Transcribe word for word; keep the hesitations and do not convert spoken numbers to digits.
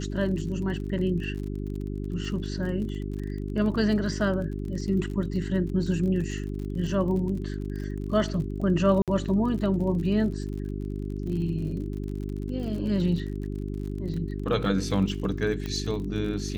os treinos dos mais pequeninos, dos sub seis. É uma coisa engraçada, é assim um desporto diferente, mas os miúdos jogam muito, gostam, quando jogam gostam muito, é um bom ambiente e é, é giro, é giro. Por acaso isso é um desporto que é difícil de se